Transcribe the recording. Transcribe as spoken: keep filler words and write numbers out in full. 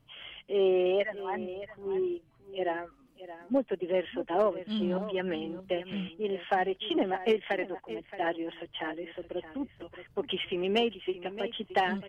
e erano anni in cui era, era molto diverso da oggi, mm. ovviamente, il fare cinema e il fare documentario sociale soprattutto, pochissimi mezzi, capacità,